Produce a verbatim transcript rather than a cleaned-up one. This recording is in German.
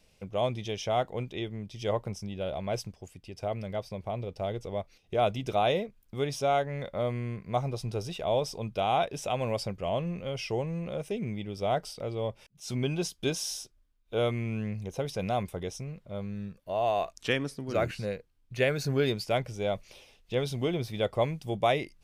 Brown, D J Chark und eben T J Hockenson, die da am meisten profitiert haben. Dann gab es noch ein paar andere Targets, aber ja, die drei, würde ich sagen, ähm, machen das unter sich aus und da ist Amon-Ra Saint Brown äh, schon ein Thing, wie du sagst. Also zumindest bis, ähm, jetzt habe ich seinen Namen vergessen. Ähm, oh, Jameson Williams. Sag schnell. Jameson Williams, danke sehr. Jameson Williams wiederkommt, wobei